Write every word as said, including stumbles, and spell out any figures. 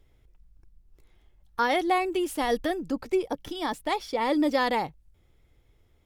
Ireland दी सैलतन दुखदी अक्खीं आस्तै शैल नजारा ऐ।